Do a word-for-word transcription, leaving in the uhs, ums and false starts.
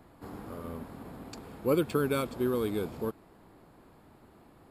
Uh, weather turned out to be really good.